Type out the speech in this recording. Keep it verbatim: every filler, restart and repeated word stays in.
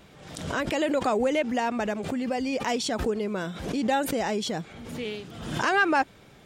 An kɛlen don ka wele bila Madame Coulibaly Aïcha Konema. I danse Aïcha. Si. An ka